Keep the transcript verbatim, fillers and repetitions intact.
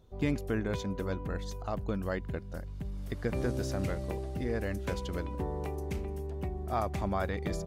Kings builders and developers आपको invite करता है इकतीस दिसंबर को ईयर एंड फेस्टिवल में। आप हमारे इस